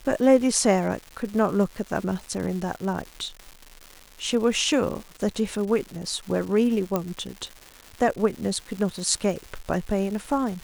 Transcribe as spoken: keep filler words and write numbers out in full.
But Lady Sarah could not look at the matter in that light. She was sure that if a witness were really wanted, that witness could not escape by paying a fine.